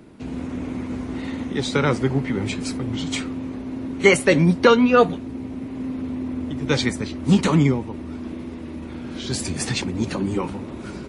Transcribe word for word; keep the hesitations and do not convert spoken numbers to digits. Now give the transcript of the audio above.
Jeszcze raz wygłupiłem się w swoim życiu. Jestem ni to, ni owo. I ty też jesteś ni to, ni owo. Wszyscy jesteśmy ni to, ni owo.